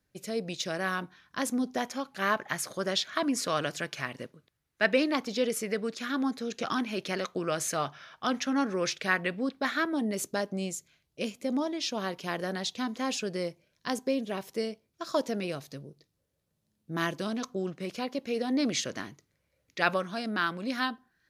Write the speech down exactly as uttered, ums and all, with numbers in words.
نیتای بیچاره هم از مدتها قبل از خودش همین سوالات را کرده بود و به این نتیجه رسیده بود که همانطور که آن هیکل قولاسا آنچنان رشد کرده بود به همان نسبت نیز احتمال شوهر کردنش کمتر شده، از بین رفته و خاتمه یافته بود. مردان غول پیکر که پیدا نمی شدند. جوانهای معمولی هم